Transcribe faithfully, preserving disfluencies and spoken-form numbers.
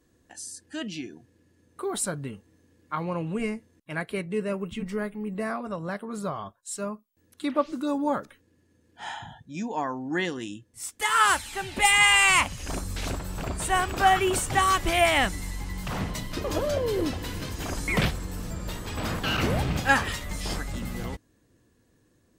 Yes. Could you? Of course I do. I want to win, and I can't do that with you dragging me down with a lack of resolve. So, keep up the good work. You are really... Stop! Come back! Somebody stop him! Ah, tricky little...